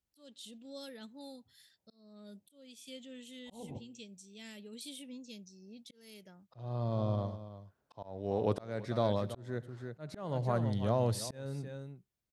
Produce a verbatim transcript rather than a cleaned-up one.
做直播，然后呃做一些就是视频剪辑啊、游戏视频剪辑之类的。啊，好，我我大概知道了，就是就是那这样的话，你要先